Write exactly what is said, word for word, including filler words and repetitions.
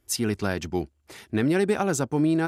cílit léčbu. Neměli by ale zapomínat